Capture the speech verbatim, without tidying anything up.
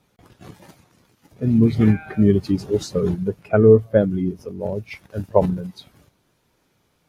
In Muslim communities also, the Kallur family is large and prominent.